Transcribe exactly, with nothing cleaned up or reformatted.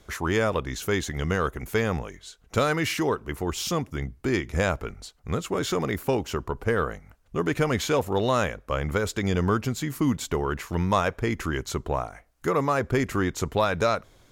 realities facing American families. Time is short before something big happens, and that's why so many folks are preparing. They're becoming self-reliant by investing in emergency food storage from My Patriot Supply. Go to my patriot supply dot com.